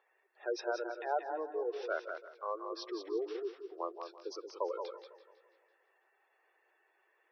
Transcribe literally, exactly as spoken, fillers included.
has had an admirable effect on Mister Wilfrid Blunt as a poet.